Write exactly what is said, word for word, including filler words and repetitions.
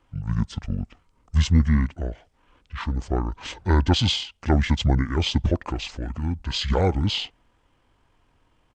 Und wie geht's dir, Tod? Wie es mir geht? Ach, die schöne Frage. Äh, das ist, glaube ich, jetzt meine erste Podcast-Folge des Jahres.